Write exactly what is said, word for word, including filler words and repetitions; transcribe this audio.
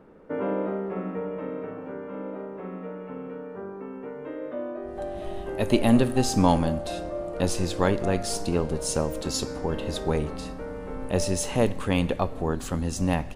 At the end of this moment, as his right leg steeled itself to support his weight, as his head craned upward from his neck